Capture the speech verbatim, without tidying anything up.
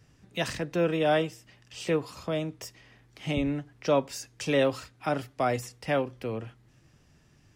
iechydwriaeth, lluwchwynt, hyn, jobs, clywch, arfbais, tewdwr.